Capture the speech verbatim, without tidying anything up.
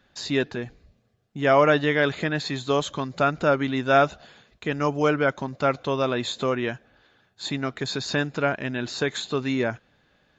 siete. Y ahora llega el Génesis dos con tanta habilidad que no vuelve a contar toda la historia, sino que se centra en el sexto día,